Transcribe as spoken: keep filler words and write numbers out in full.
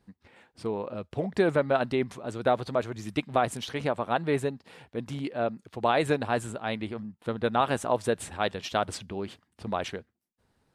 so äh, Punkte, wenn wir an dem, also da wo zum Beispiel diese dicken weißen Striche auf der Runway sind, wenn die ähm, vorbei sind, heißt es eigentlich, und wenn man danach es aufsetzt, halt, dann startest du durch, zum Beispiel.